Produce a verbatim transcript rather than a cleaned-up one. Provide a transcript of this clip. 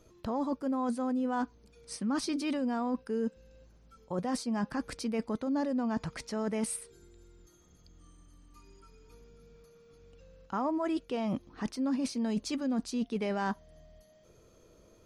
東北のお雑煮はすまし汁が多く、お出汁が各地で異なるのが特徴です。青森県八戸市の一部の地域では、